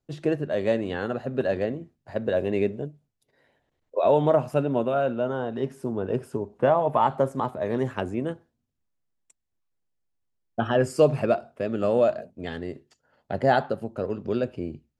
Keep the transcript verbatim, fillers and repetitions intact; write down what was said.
مشكله الاغاني، يعني انا بحب الاغاني، بحب الاغاني جدا. واول مره حصل لي الموضوع اللي انا الاكس وما الاكس وبتاع، فقعدت اسمع في اغاني حزينه لحد الصبح بقى، فاهم اللي هو يعني. بعد كده قعدت افكر اقول بقول لك ايه،